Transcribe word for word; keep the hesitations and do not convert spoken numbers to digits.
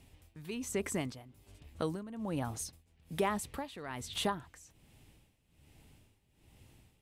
V six engine, aluminum wheels, gas pressurized shocks,